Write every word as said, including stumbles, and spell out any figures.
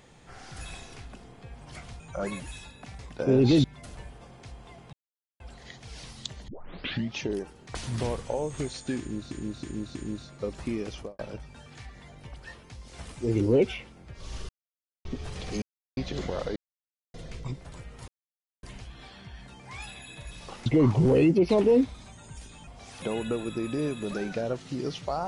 I Teacher bought all his students is, is, is a P S five. Is he rich? Teacher, right? Good grades or something? Don't know what they did, but they got a P S five.